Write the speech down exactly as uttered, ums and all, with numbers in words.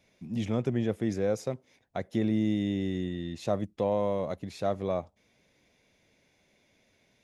Islã também já fez essa. Aquele chave Tó, aquele chave lá.